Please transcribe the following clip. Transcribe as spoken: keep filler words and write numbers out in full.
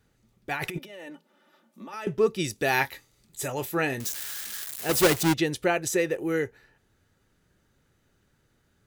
Back again. MyBookie's back. Tell a friend. That's right, D Js. Proud to say that we're